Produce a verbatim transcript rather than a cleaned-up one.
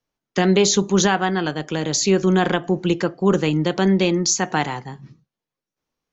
També s'oposaven a la declaració d'una república kurda independent separada.